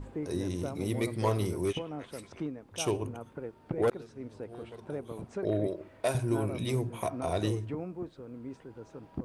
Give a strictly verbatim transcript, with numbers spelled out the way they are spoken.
stigne I, samo i make money ponašam, skinem kapu napred, prekrstim se ko što treba u crkvi. وأهله ليهم حق عليه. Džumbuc, oni misle da sam